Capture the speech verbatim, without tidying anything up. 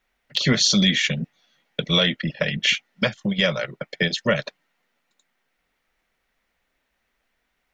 In an aqueous solution at low pH, methyl yellow appears red.